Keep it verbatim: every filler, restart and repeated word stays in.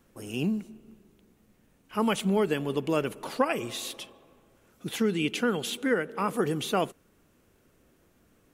clean, how much more then will the blood of Christ, who through the eternal Spirit offered himself